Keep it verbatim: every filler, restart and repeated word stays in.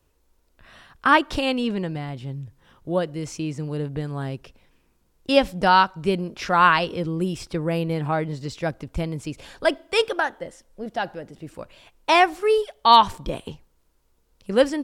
I can't even imagine what this season would have been like if Doc didn't try at least to rein in Harden's destructive tendencies. Like, think about this. We've talked about this before. Every off day, he lives in